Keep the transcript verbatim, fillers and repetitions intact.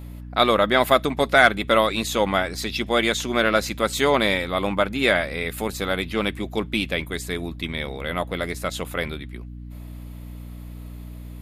Allora, abbiamo fatto un po' tardi, però insomma, se ci puoi riassumere la situazione, la Lombardia è forse la regione più colpita in queste ultime ore, no? Quella che sta soffrendo di più.